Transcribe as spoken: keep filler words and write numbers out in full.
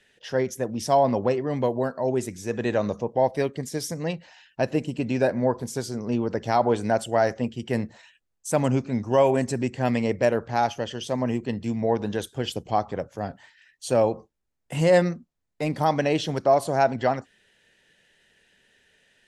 traits that we saw in the weight room, but weren't always exhibited on the football field consistently. I think he could do that more consistently with the Cowboys. And that's why I think he can, someone who can grow into becoming a better pass rusher, someone who can do more than just push the pocket up front. So him in combination with also having Jonathan